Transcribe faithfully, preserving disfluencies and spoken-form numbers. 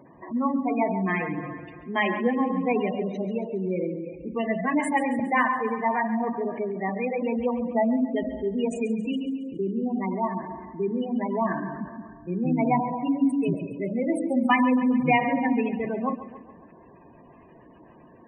No han fallat mai, mai. Jo no els veia, però sabia que hi eren. I quan es van assabentar que de davant no, però que de darrere hi havia un camí que es podia sentir, venien allà, venien allà, venien allà, fins que les meves companyes internes em deien, però no,